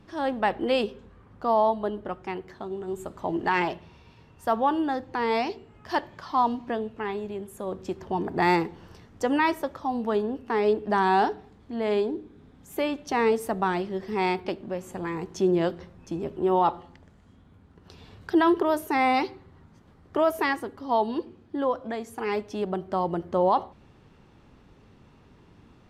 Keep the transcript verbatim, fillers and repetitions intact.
เคยแบบนี้ก็มันประกันเครื่องนึงสังคมได้สวรรค์ในแต่คัดคอมเปลืองไปเรียนโซจิตธรรมดาจำนายสังคมวิ่งแต่เดาเลี้ยงเสียใจสบายคือหากิจเวสลาจีนึกจีนึกหยอบขนมครัวซาครัวซาสังคมลวดได้สายจีบรรโตบรรโต